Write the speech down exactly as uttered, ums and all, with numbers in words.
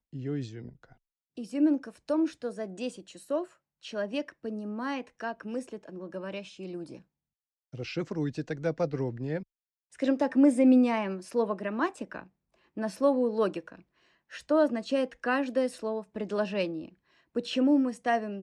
ее изюминка? Изюминка в том, что за десять часов человек понимает, как мыслят англоговорящие люди. Расшифруйте тогда подробнее. Скажем так, мы заменяем слово «грамматика» на слово «логика», что означает каждое слово в предложении. Почему мы ставим